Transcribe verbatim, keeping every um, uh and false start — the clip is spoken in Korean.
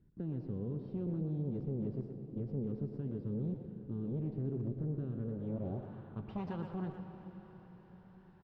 식당에서 시어머니인 예순여섯 살 여성이 어, 일을 제대로 못한다라는 이유로 어, 피해자가 손에